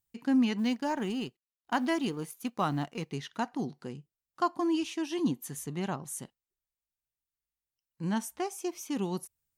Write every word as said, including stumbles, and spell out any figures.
Медной горы одарила Степана этой шкатулкой. Как он еще жениться собирался? Настасья в сиротстве